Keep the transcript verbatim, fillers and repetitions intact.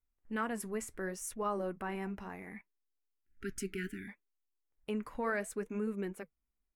not as whispers swallowed by empire, but together, in chorus with movements